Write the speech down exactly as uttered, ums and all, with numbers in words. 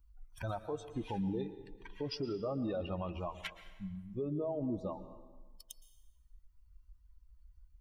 Quand la fosse fut comblée, Fauchelevent dit à Jean Valjean: « Venons-nous-en. »